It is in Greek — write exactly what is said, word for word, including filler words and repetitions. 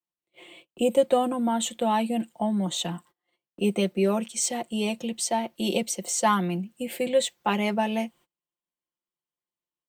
Είτε το όνομά σου το Άγιον όμωσα, είτε επιόρκησα ή έκλεψα ή εψευσάμιν ή φίλος παρέβαλε